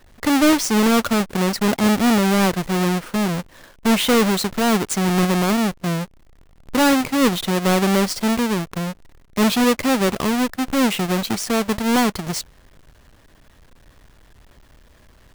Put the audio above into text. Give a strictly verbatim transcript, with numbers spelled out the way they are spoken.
conversing in all confidence when Aunt Emma arrived with her young friend, who showed her surprise at seeing another man with me. But I encouraged her by the most tender welcome, and she recovered all her composure when she saw the delight of the